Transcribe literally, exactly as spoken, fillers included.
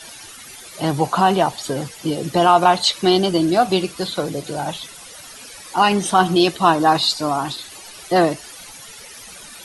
E, vokal yaptı. E, beraber çıkmaya ne deniyor? Birlikte söylediler. Aynı sahneyi paylaştılar. Evet.